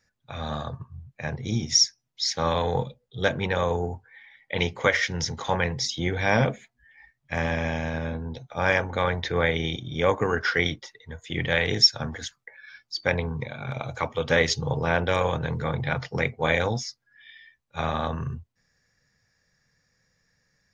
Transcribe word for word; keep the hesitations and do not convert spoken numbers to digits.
um, and ease. So let me know any questions and comments you have. And I am going to a yoga retreat in a few days. I'm just spending uh, a couple of days in Orlando and then going down to Lake Wales. Um,